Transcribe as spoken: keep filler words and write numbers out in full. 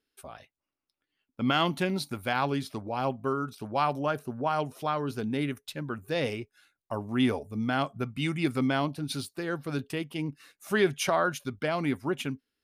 The mountains, the valleys, the wild birds, the wildlife, the wildflowers, the native timber, they are real. The mount, the beauty of the mountains is there for the taking, free of charge. The bounty of rich and